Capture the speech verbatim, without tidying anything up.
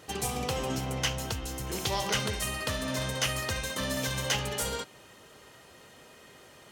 You talking to me?